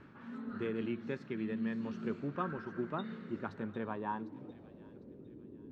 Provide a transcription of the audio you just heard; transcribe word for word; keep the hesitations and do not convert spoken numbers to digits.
de delictes que evidentment ens preocupa, ens ocupa i que estem treballant